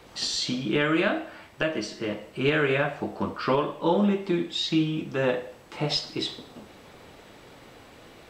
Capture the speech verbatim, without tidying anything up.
C area. That is an area for control, only to see the test is